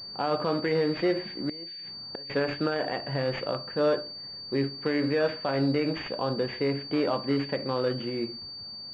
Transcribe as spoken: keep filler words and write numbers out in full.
Our comprehensive risk assessment has occurred with previous findings on the safety of this technology.